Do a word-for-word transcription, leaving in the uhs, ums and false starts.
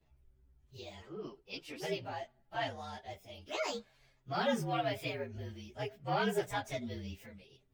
Yeah. Ooh, interesting. By, by a lot, I think. Really? Mona's one of my favorite movies. Like, Mona's a top ten movie for me.